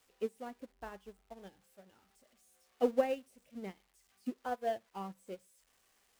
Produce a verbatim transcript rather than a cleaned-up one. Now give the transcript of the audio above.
is like a badge of honour for an artist, a way to connect to other artists